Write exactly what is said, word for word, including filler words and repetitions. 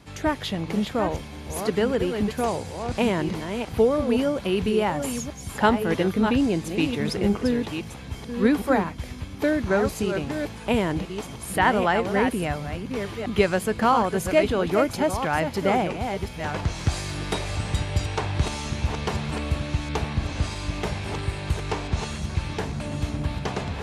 traction control, stability control, and four-wheel A B S. Comfort and convenience features include roof rack, third row seating, and satellite radio. Give us a call to schedule your test drive today.